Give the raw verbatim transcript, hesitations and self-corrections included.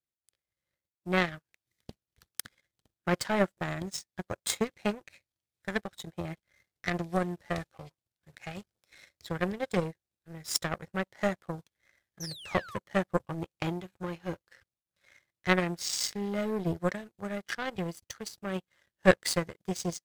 Now, my tie-off bands, I've got two pink for the bottom here and one purple, okay? So what I'm going to do, I'm going to start with my purple. I'm going to pop the purple on the end of my hook. And I'm slowly, what I, what I try and do is twist my hook so that this is